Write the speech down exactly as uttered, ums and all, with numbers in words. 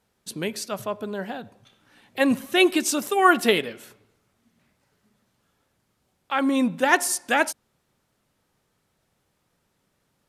just make stuff up in their head and think it's authoritative. I mean, that's that's